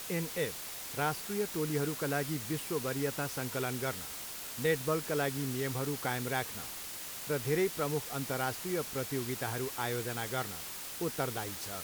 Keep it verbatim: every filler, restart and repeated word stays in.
NF राष्ट्रिय टोलीहरूका लागि विश्व वरियता सङ्कलन गर्न, नेटबलका लागि नियमहरू कायम राख्न र धेरै प्रमुख अन्तर्राष्ट्रिय प्रतियोगिताहरू आयोजना गर्न उत्तरदायी छ।